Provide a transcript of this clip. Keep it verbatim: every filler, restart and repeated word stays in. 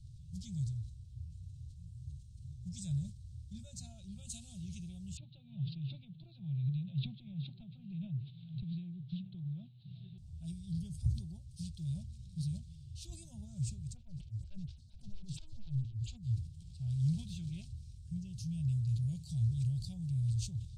웃긴 거죠. 웃기지 않아요? 일반 차, 일반 차는 이렇게 들어가면 쇼작용이 없어요. 혁이 부러져 버려요. 근데 얘는 쇼작용이 쇼타가 부러질 때는, 저 보세요. 이거 구십 도고요. 아니, 이게 팔 도고 구십 도예요. 보세요. 쇼이 먹어요. 쇼이. 첫 번째. 그다음에 아까 쇼이 먹어요. 쇼이. 자, 인보드 쇼에 굉장히 중요한 내용들. 러커함. 이 러커함으로 해가지고 쇼.